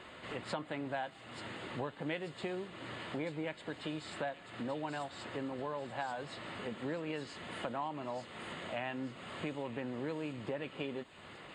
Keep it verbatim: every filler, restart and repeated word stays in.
It's something that we're committed to. We have the expertise that no one else in the world has. It really is phenomenal, and people have been really dedicated